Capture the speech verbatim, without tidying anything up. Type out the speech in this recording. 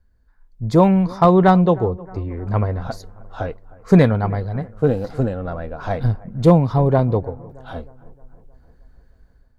ジョン・ハウランド号っていう名前なんですよ。はい。船の名前がね。船の、船の名前が。はい。ジョン・ハウランド号。はい。